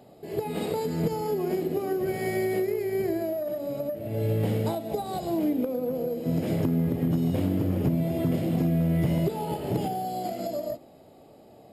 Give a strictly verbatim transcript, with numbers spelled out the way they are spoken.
Mama's going for real. I'm following love.